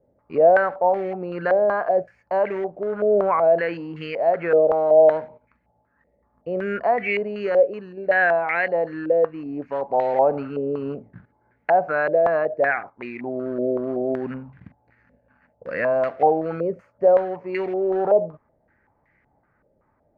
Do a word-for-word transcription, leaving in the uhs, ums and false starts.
يا قوم لا أسألكم عليه أجرا إن أجري إلا على الذي فطرني أفلا تعقلون ويا قوم استغفروا ربكم